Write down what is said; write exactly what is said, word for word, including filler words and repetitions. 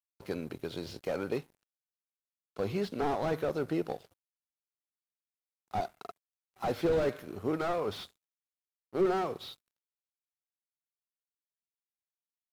because he's a Kennedy. But he's not like other people. I I feel like, who knows? Who knows?